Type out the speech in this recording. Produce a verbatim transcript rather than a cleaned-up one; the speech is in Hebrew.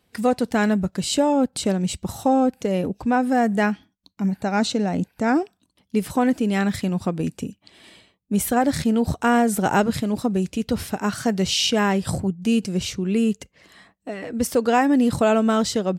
בעקבות אותן הבקשות של המשפחות, הוקמה ועדה. המטרה שלה הייתה לבחון את עניין החינוך הביתי. משרד החינוך אז ראה בחינוך הביתי תופעה חדשה, ייחודית ושולית. בסוגריים אני יכולה לומר שרבים